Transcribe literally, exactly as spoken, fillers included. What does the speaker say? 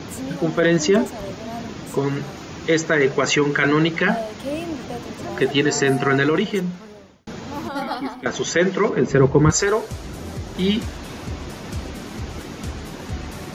circunferencia con esta ecuación canónica que tiene centro en el origen. Aquí está su centro, el cero coma cero, y